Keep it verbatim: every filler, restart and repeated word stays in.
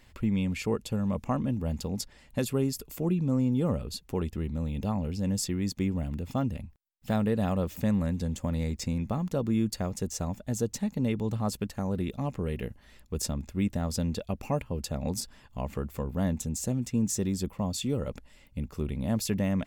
Premium Short-Term Apartment Rentals has raised forty million euros, forty-three million dollars, in a Series B round of funding. Founded out of Finland in twenty eighteen, Bob W. touts itself as a tech-enabled hospitality operator with some three thousand apart hotels offered for rent in seventeen cities across Europe, including Amsterdam,